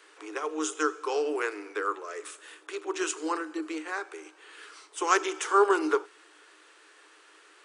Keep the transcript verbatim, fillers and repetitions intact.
That was their goal in their life. People just wanted to be happy. So I determined the